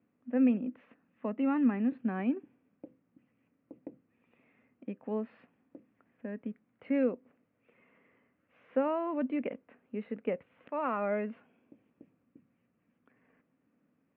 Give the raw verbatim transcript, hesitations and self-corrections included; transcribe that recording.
the minutes. forty-one minus nine equals thirty-two. So what do you get? You should get four hours